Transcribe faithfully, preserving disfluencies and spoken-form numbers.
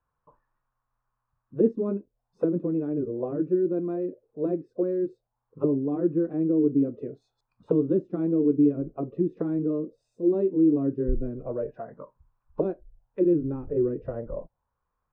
This one, seven twenty-nine, is larger than my leg squares. The larger angle would be obtuse. So this triangle would be an obtuse triangle, slightly larger than a right triangle. But it is not a right triangle.